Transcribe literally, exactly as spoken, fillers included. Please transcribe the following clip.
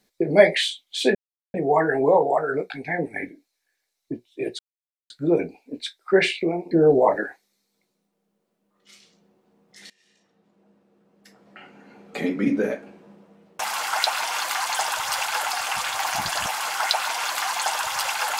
it makes city water and well water look contaminated. It, it's good. It's crystalline pure water. Can't beat that.